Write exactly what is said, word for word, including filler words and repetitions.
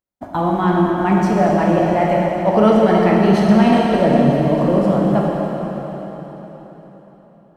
అవమానం మంచిగా మరి లేకపోతే ఒకరోజు మనకు అన్ని ఇష్టమైనట్టుగా జరిగింది, ఒకరోజు అంత